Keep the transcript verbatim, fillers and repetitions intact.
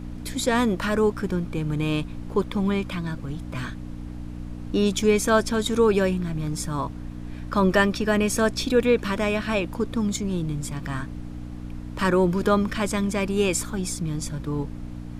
투자한 바로 그 돈 때문에 고통을 당하고 있다. 이 주에서 저주로 여행하면서 건강기관에서 치료를 받아야 할 고통 중에 있는 자가 바로 무덤 가장자리에 서 있으면서도